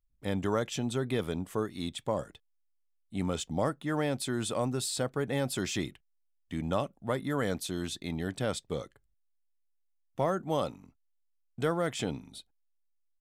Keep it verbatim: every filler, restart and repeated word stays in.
and directions are given for each part. You must mark your answers on the separate answer sheet. Do not write your answers in your test book. Part one. Directions.